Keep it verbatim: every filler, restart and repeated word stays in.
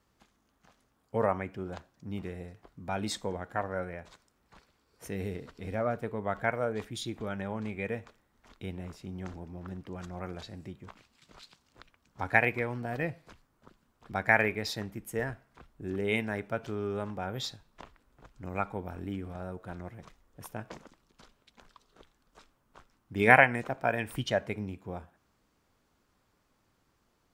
Hor amaitu da, nire balizko bakardadea. Ze erabateko bakardade fisikoan egonik ere, enaiz inongo momentuan horrela sentitu. Bakarrik egon da ere, bakarrik ez sentitzea, lehen aipatu dudan babesa. Nolako balioa daukan horrek, ezta? Bigarren etaparen fitxa teknikoa.